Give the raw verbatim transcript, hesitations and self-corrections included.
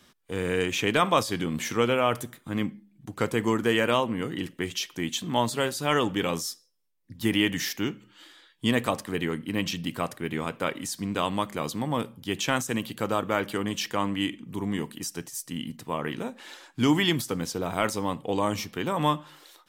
Ee, şeyden bahsediyorum. Schroeder artık hani bu kategoride yer almıyor ilk beş çıktığı için. Montrezl Harrell biraz geriye düştü. Yine katkı veriyor. Yine ciddi katkı veriyor. Hatta ismini de anmak lazım ama geçen seneki kadar belki öne çıkan bir durumu yok istatistiği itibarıyla. Lou Williams da mesela her zaman olağan şüpheli ama